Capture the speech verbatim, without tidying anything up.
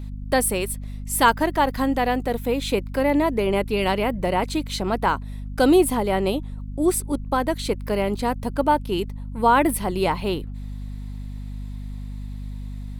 तसेच साखर कारखानदारांतर्फे शेतकऱ्यांना देण्यात येणाऱ्या दराची क्षमता कमी झाल्याने ऊस उत्पादक शेतकऱ्यांच्या थकबाकीत वाढ झाली आहे.